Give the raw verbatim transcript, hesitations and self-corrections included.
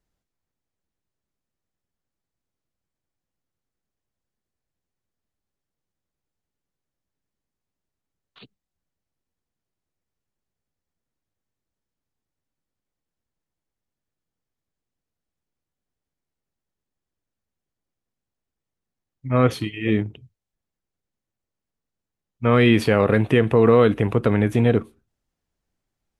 No, sí. No, y se ahorren tiempo, bro. El tiempo también es dinero.